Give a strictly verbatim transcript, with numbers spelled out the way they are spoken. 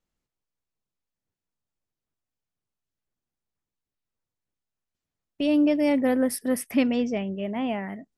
पियेंगे तो यार गलत रास्ते में ही जाएंगे ना यार।